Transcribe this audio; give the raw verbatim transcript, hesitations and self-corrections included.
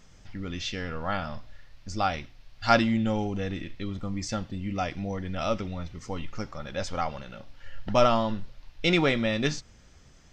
you really share it around. It's like, how do you know that it, it was gonna be something you like more than the other ones before you click on it? That's what I want to know. But um anyway, man, this